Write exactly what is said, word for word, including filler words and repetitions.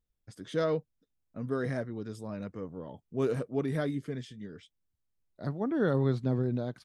fantastic show. I'm very happy with this lineup overall. What, what, how you finishing yours? I wonder, I was never into X